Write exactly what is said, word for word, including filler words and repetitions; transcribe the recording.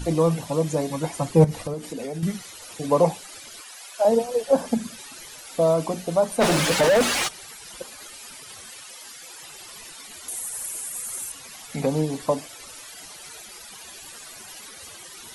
اللي هو انتخابات زي ما بيحصل كده انتخابات في الأيام دي، وبروح أيوه أيوه فكنت بكسب الانتخابات. جميل، اتفضل.